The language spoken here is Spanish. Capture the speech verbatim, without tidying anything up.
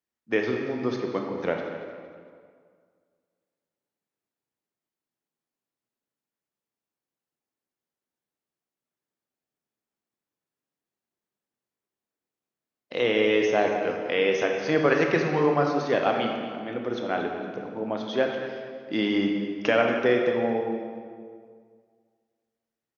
de esos mundos que puedo encontrar. Exacto, exacto. Sí, me parece que es un juego más social. A mí, a mí en lo personal, me parece un juego más social. Y claramente tengo